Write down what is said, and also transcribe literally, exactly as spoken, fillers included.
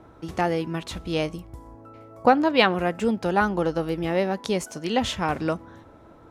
dei marciapiedi. Quando abbiamo raggiunto l'angolo dove mi aveva chiesto di lasciarlo,